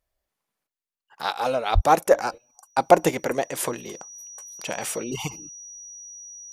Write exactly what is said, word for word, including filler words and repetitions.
A allora, a parte a a parte che per me è follia. Cioè è follia.